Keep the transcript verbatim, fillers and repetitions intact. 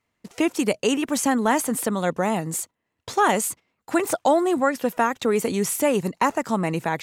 fifty to eighty percent less than similar brands. Plus, Quince only works with factories that use safe and ethical manufacturing